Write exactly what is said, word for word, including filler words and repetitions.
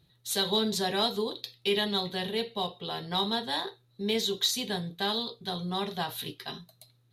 Segons Heròdot, eren el darrer poble nòmada més occidental del nord d'Àfrica.